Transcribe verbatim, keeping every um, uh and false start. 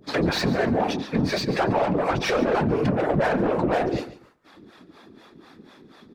Necessitamos, necesitamos la aprobación de la Junta de Gobierno de Comercio.